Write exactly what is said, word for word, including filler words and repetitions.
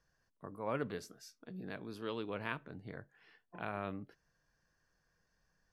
or go out of business. I mean, that was really what happened here. Um,